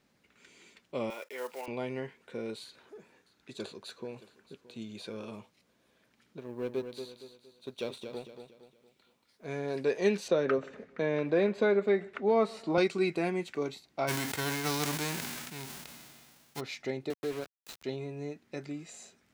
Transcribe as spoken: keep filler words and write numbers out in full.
uh, airborne liner because it just looks cool with these uh, little rivets. It's adjustable, and the inside of and the inside of it was slightly damaged, but I repaired it a little bit, or strengthened it, strengthened it at least.